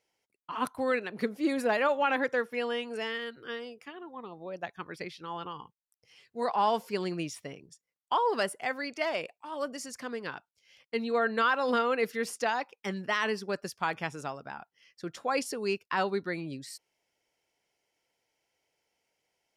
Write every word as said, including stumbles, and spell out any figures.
awkward and I'm confused and I don't want to hurt their feelings and I kind of want to avoid that conversation all in all. We're all feeling these things. All of us every day. All of this is coming up. And you are not alone if you're stuck. And that is what this podcast is all about. So twice a week, I will be bringing you